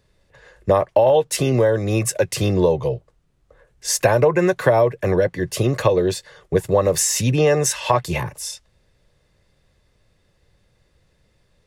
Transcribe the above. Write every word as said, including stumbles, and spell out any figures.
Not all teamwear needs a team logo. Stand out in the crowd and rep your team colors with one of C D N's hockey hats.